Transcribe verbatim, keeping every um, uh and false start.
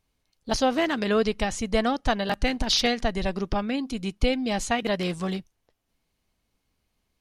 La sua vena melodica si denota nell'attenta scelta di raggruppamenti di temi assai gradevoli.